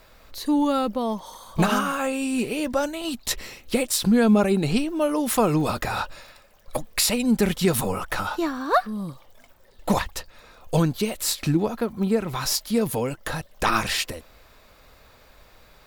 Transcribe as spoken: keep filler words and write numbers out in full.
zur Woche. Nein, eben nicht. Jetzt müssen wir in den Himmel schauen. Und sehen ihr die Wolken? Ja. Oh. Gut. Und jetzt schauen wir, was die Wolken darstellen.